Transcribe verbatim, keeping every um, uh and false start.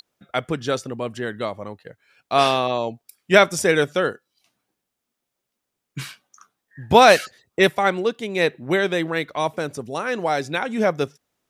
I put Justin above Jared Goff. I don't care. Um, you have to say they're third. But if I'm looking at where they rank offensive line wise, now you have the